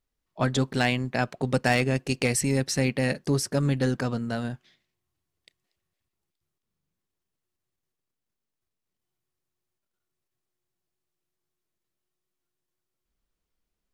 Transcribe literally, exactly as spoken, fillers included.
और जो क्लाइंट आपको बताएगा कि कैसी वेबसाइट है, तो उसका मिडल का बंदा मैं।